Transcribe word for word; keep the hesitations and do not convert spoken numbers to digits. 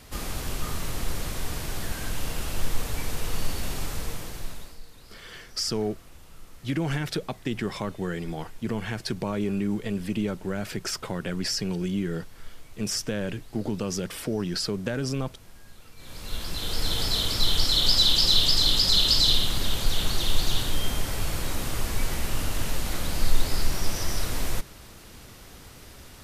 So you don't have to update your hardware anymore. You don't have to buy a new NVIDIA graphics card every single year. Instead, Google does that for you. So that is an up.